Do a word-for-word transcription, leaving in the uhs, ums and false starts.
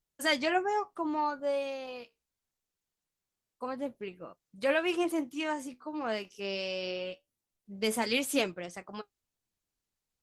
O sea, yo lo veo como de... ¿Cómo te explico? Yo lo vi en el sentido así como de que... De salir siempre, o sea, como